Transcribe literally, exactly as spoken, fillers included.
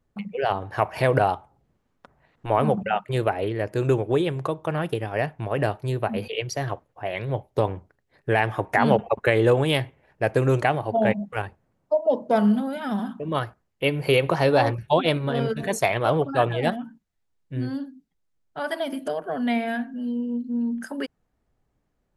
Kiểu là học theo đợt, mỗi Ừ. một đợt như vậy là tương đương một quý, em có có nói vậy rồi đó, mỗi đợt như Ừ. vậy thì em sẽ học khoảng một tuần, là em học cả một Ừ. học kỳ luôn á nha, là tương đương cả một học kỳ Ồ, rồi. có một tuần thôi hả? Đúng rồi, em thì em có thể về Ờ, thành phố, em em ờ, thuê khách sạn em ở tốt một quá tuần vậy đó. mà. Ừ. Ừ. Ờ, thế này thì tốt rồi nè. Ừ, không bị